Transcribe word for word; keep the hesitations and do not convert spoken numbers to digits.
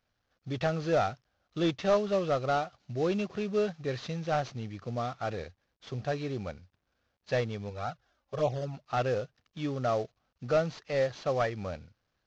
बिथांजोआ लैथोआव जावजाग्रा बयनिख्रुइबो देरसिन जाहाजनि बिगुमा आरो सुंथागिरिमोन, जायनि मुङा रहम आरो इयुनाव गंज-ए-सवाई मोन।